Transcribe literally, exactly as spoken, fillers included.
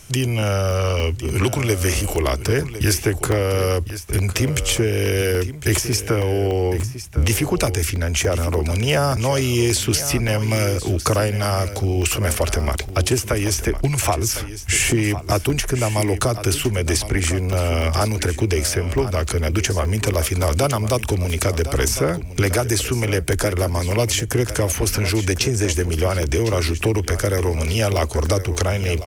din uh, lucrurile vehiculate este că în timp ce există o dificultate financiară în România, noi susținem Ucraina cu sume foarte mari. Acesta este un fals și atunci când am alocat sume de sprijin anul trecut, de exemplu, dacă ne aducem aminte, la final de an, am dat comunicat de presă legat de sumele pe care le-am anulat și cred că a fost în jur de cincizeci de milioane de euro ajutorul pe care România l-a acordat Ucrainei